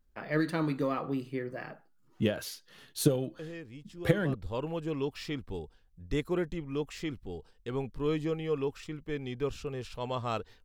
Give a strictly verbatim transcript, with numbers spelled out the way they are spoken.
Every time we go out, we hear that. Yes. So pairing ধর্মজ লোকশিল্প, decorative লোকশিল্প এবং প্রয়োজনীয় লোকশিল্পের নিদর্শনের সমাহার